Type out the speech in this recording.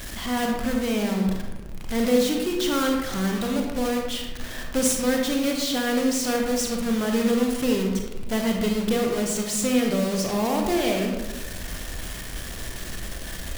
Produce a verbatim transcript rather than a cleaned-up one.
had prevailed, and as Yuki-chan climbed on the porch, besmirching its shining surface with her muddy little feet that had been guiltless of sandals all day,